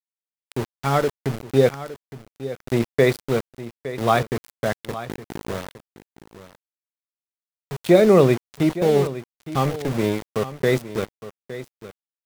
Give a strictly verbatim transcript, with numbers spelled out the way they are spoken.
how to predict, how to predict the facelift, the facelift life expectancy. Life expectancy. Generally, people Generally, people come to me for facelift, for facelift